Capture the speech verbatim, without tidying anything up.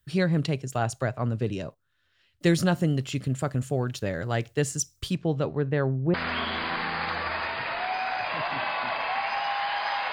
hear him take his last breath on the video. There's nothing that you can fucking forge there. Like, this is people that were there with...